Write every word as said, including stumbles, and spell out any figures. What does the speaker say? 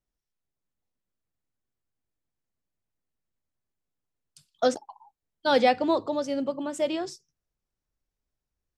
O sea, no, ya como, como siendo un poco más serios,